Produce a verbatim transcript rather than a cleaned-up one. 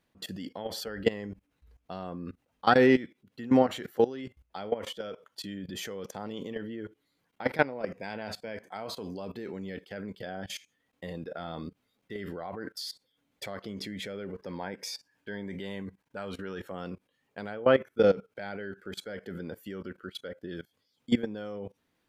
to the All-Star game. Um, I didn't watch it fully. I watched up to the Shohei Ohtani interview. I kind of like that aspect. I also loved it when you had Kevin Cash and um, Dave Roberts talking to each other with the mics during the game. That was really fun. And I like the batter perspective and the fielder perspective, even though